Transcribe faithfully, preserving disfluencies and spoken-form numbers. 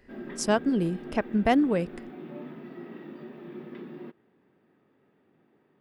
Certainly, Captain Benwick.